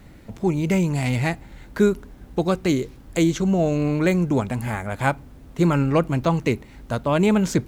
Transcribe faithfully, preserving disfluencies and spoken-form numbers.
พูดอย่างนี้ได้ยังไงฮะคือปกติไอชั่วโมงเร่งด่วนต่างหากแหละครับที่มันรถมันต้องติดแต่ตอนนี้มันสิบ